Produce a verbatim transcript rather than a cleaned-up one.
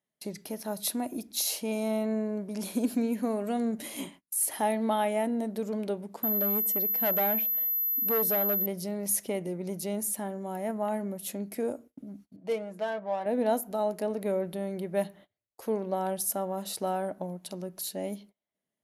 Şirket açma için bilemiyorum. Sermayen ne durumda bu konuda, yeteri kadar göze alabileceğin, riske edebileceğin sermaye var mı? Çünkü denizler bu ara biraz dalgalı gördüğün gibi. Kurlar, savaşlar, ortalık şey.